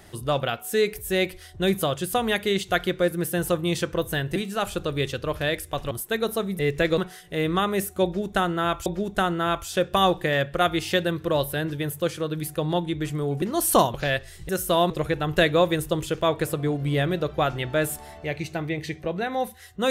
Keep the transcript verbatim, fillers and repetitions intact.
Dobra, cyk, cyk. No i co, czy są jakieś takie powiedzmy sensowniejsze procenty? Widzicie, zawsze to wiecie, trochę ekspatron. Z tego co widzę, tego yy, mamy z koguta na, koguta na przepałkę prawie siedem procent, więc to środowisko moglibyśmy ubić. No są, trochę są, trochę tamtego, więc tą przepałkę sobie ubijemy dokładnie, bez jakichś tam większych problemów. No